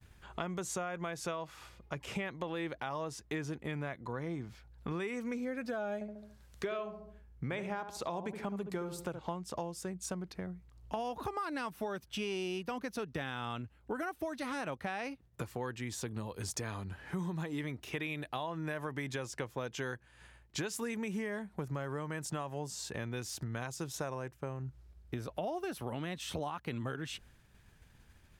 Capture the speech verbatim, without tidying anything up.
I'm beside myself. I can't believe Alice isn't in that grave. Leave me here to die. Go. Mayhaps I'll become the ghost that haunts All Saints Cemetery. Oh, come on now, fourth G. Don't get so down. We're gonna forge ahead, okay? The four G signal is down. Who am I even kidding? I'll never be Jessica Fletcher. Just leave me here with my romance novels and this massive satellite phone. Is all this romance schlock and murder sh-